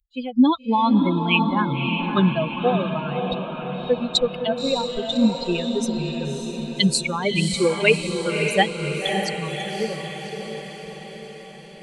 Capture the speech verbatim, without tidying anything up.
She had not long been laid down when Belcour arrived, for he took every opportunity of visiting her, and striving to awaken her resentment against Montpellier.